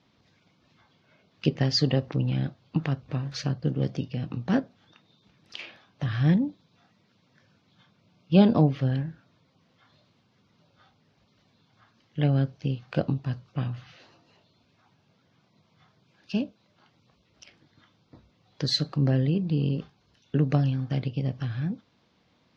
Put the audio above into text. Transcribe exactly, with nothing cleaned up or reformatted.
Kita sudah punya empat pau. satu, dua, tiga, empat. Tahan. Yarn over. Lewati keempat puff. Oke. Tusuk kembali di lubang yang tadi kita tahan.